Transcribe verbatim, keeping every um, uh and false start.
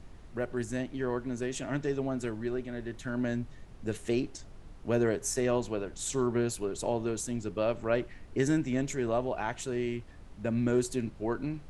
represent your organization? Aren't they the ones that are really going to determine the fate, whether it's sales, whether it's service, whether it's all those things above, right? Isn't the entry level actually the most important